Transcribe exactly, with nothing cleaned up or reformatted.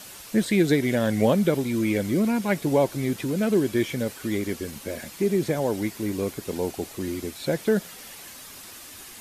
This is eighty-nine point one W E M U, and I'd like to welcome you to another edition of Creative Impact. It is our weekly look at the local creative sector.